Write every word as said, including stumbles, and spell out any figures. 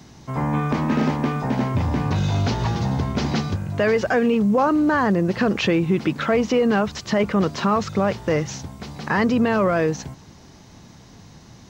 There is only one man in the country who'd be crazy enough to take on a task like this: Andy Melrose.